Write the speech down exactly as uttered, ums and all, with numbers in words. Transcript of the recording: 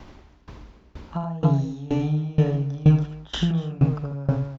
Ай-яй-яй, девчонка.